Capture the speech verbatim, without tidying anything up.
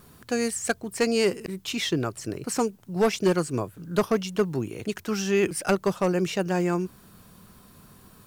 To jest zakłócenie ciszy nocnej. To są głośne rozmowy. Dochodzi do bujek. Niektórzy z alkoholem siadają.